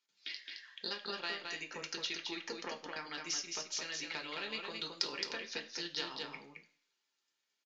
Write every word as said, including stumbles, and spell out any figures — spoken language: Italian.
La corrente di cortocircuito provoca una dissipazione di calore nei conduttori per effetto Joule.